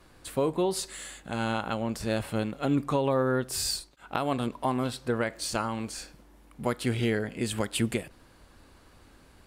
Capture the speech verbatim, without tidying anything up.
vocals. Uh, I want to have an uncolored, I want an honest, direct sound. What you hear is what you get.